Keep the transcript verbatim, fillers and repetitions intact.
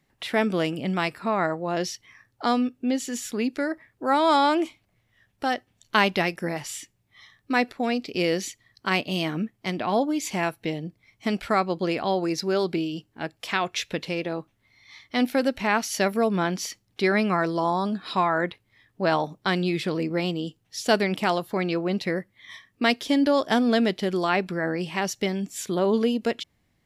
trembling in my car was, Um, Missus Sleeper, wrong. But I digress. My point is, I am, and always have been, and probably always will be, a couch potato. And for the past several months, during our long, hard, well, unusually rainy, Southern California winter, my Kindle Unlimited library has been slowly but